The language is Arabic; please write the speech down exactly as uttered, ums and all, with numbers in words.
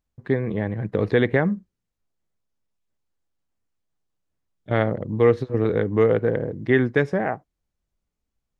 ممكن يعني انت قلت لي كام؟ آه بروسيسور، آه، بر- جيل تاسع.